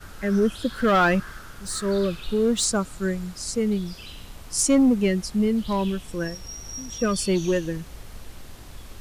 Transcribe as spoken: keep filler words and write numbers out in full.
And with the cry, the soul of poor suffering, sinning, sinned against Min Palmer fled, who shall say whither?